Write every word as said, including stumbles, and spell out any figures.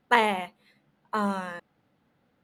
แต่ อ่า